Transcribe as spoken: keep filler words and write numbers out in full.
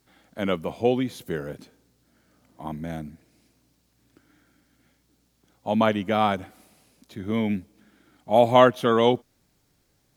and of the Holy Spirit. Amen. Almighty God, to whom all hearts are open,